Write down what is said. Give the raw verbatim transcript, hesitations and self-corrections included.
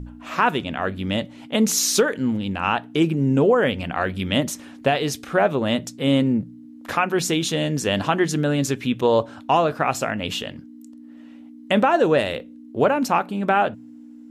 having an argument, and certainly not ignoring an argument that is prevalent in conversations and hundreds of millions of people all across our nation. And by the way, what I'm talking about